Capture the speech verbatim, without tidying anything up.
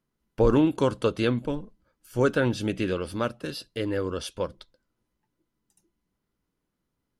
Por un corto tiempo, fue transmitido los martes en Eurosport.